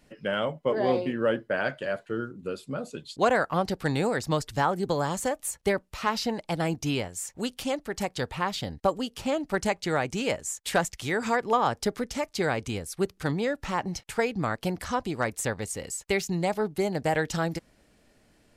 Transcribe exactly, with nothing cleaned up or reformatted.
now, but right. we'll be right back after this message. What are entrepreneurs' most valuable assets? Their passion and ideas. We can't protect your passion, but we can protect your ideas. Trust Gearhart Law to protect your ideas with premier patent, trademark, and copyright services. There's never been a better time to...